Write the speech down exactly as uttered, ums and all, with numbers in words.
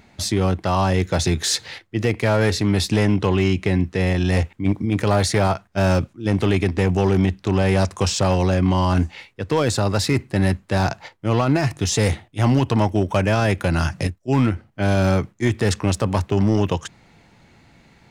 asioita aikaisiksi, miten käy esimerkiksi lentoliikenteelle, minkälaisia ää, lentoliikenteen volyymit tulee jatkossa olemaan. Ja toisaalta sitten, että me ollaan nähty se ihan muutaman kuukauden aikana, että kun ää, yhteiskunnassa tapahtuu muutoksia,